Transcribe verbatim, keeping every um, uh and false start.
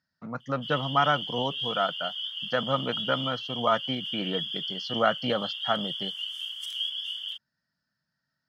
मतलब जब हमारा ग्रोथ हो रहा था, जब हम एकदम शुरुआती पीरियड पे थे, शुरुआती अवस्था में थे।